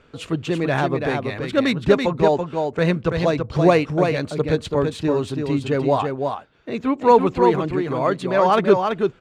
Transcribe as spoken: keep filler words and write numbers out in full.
For Jimmy to have a big game. It's going to be difficult for him to play great against the Pittsburgh Steelers and T J Watt. And he threw for over three hundred yards. He made a lot of good